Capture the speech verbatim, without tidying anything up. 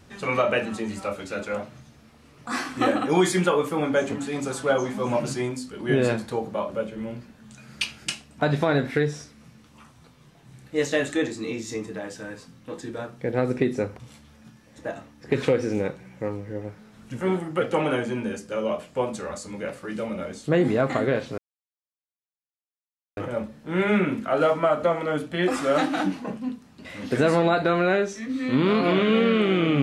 Some of that bedroom scenes and stuff, et cetera. Yeah, it always seems like we're filming bedroom scenes. I swear we film other scenes, but we only yeah. seem to talk about the bedroom ones. How'd you find it, Patrice? Yeah, so it's good. It's an easy scene today, so it's not too bad. Good. How's the pizza? It's better. It's a good choice, isn't it? From whoever. Do you think if we put Domino's in this, they'll like sponsor us and we'll get free Domino's? Maybe. That'll quite good, actually. Mmm, I love my Domino's pizza. Does everyone like Domino's? Mm-hmm. Mm-hmm.